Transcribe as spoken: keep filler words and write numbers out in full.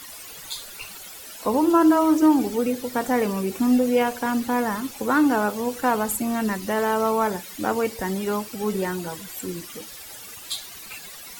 Obummanda obuzungu buli ku katale mu bitundu bya Kampala kubanga abavubuka abasinga naddala abawala babwettanira okubulya nga busiike.